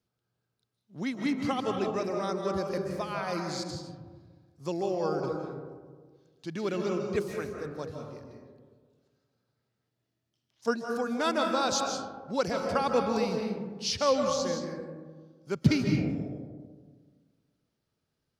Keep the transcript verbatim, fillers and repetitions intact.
We, we probably, Brother Ron, would have advised the Lord to do it a little different than what he did. For, for none of us would have probably chosen the people